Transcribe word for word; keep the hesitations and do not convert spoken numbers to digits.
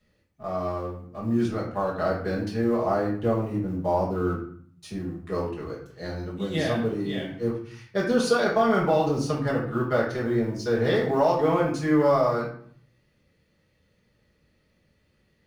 uh, amusement park I've been to, I don't even bother to go to it. And when Yeah, somebody, yeah. if if there's so- if I'm involved in some kind of group activity and said, "Hey, we're all going to," uh,